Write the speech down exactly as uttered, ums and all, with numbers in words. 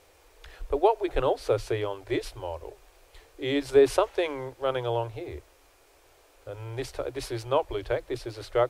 But what we can also see on this model is there's something running along here. And this, this is not BlueTAC, this is a struct